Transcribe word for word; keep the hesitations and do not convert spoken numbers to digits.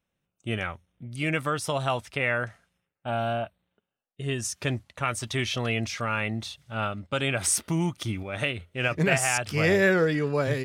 you know, universal health care uh, is con- constitutionally enshrined, um, but in a spooky way, in a in bad a scary way. way.